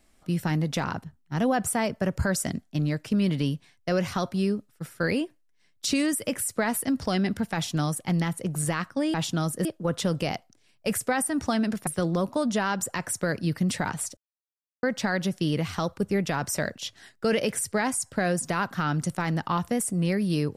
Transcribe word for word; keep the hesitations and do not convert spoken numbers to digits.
you find a job, not a website, but a person in your community that would help you for free. Choose Express Employment Professionals, and that's exactly professionals is what you'll get. Express Employment Professionals, the local jobs expert you can trust. Or charge a fee to help with your job search. Go to express pros dot com to find the office near you